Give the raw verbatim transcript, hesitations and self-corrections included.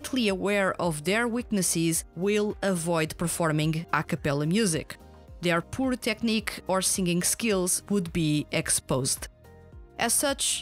aware of their weaknesses will avoid performing a cappella music. Their poor technique or singing skills would be exposed. As such,